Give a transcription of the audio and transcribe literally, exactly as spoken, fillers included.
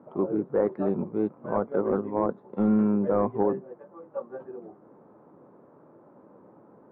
to be battling with whatever was in the hole.